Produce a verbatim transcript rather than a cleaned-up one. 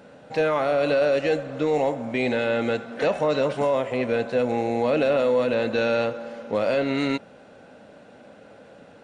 تعالى جد ربنا ما اتخذ صاحبة ولا ولدا وأن